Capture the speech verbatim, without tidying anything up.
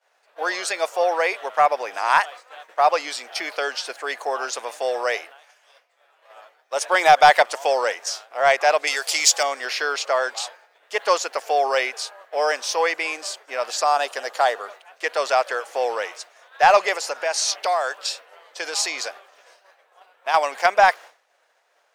we're using a full rate? We're probably not. We're probably using two-thirds to three-quarters of a full rate. Let's bring that back up to full rates. All right, that'll be your Keystone, your Sure Starts. Get those at the full rates. Or in soybeans, you know, the Sonic and the Kyber. Get those out there at full rates. That'll give us the best start to the season. Now, when we come back